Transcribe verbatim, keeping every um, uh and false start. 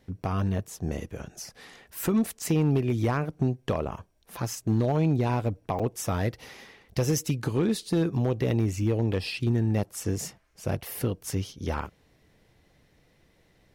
Bahnnetz Melbournes. fünfzehn Milliarden Dollar, fast neun Jahre Bauzeit. Das ist die größte Modernisierung des Schienennetzes seit vierzig Jahren.